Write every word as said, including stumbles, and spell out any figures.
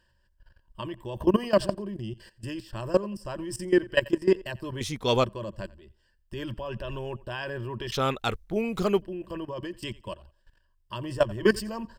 আমি কখনোই আশা করিনি যে এই সাধারণ সার্ভিসিংয়ের প্যাকেজে এত বেশি কভার করা থাকবে। তেল পাল্টানো, টায়ারের রোটেশন আর পুঙ্খানুপুঙ্খানুভাবে চেক করা। আমি যা ভেবেছিলাম